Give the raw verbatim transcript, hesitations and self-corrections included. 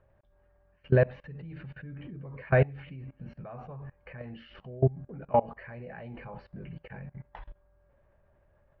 Slab City verfügt über kein fließendes Wasser, keinen Strom und auch keine Einkaufsmöglichkeiten.